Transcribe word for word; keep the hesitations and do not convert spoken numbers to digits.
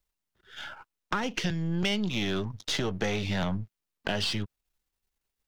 I commend you to obey him as you